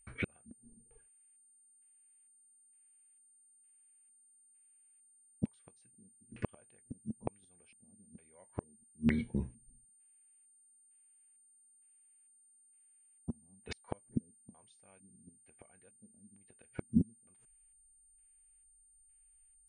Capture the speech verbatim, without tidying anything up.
Oxford City bereit erklärt, in der kommenden Saison das Stadion der York Road zu mieten. Das Corporate Farm Stadion, der Verein derzeit eingemietet, erfüllt mindestens